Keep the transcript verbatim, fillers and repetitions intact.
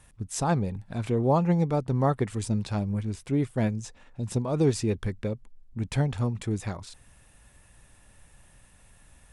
But Simon, after wandering about the market for some time with his three friends and some others he had picked up, returned home to his house.